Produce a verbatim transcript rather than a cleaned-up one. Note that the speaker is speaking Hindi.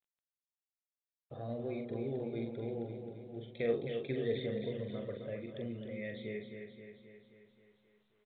हाँ वही तो वही तो उसके उसकी वजह से हमको सुनना पड़ता है कि तुमने ऐसे।